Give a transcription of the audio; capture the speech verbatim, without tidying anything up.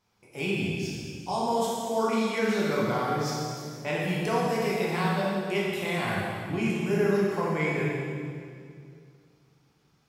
eighties, almost forty years ago, guys. And if you don't think it can happen, it can. We literally probated